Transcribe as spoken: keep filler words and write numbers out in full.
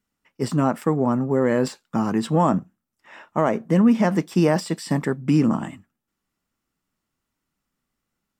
is not for one, whereas God is one. All right, then we have the chiastic center B line.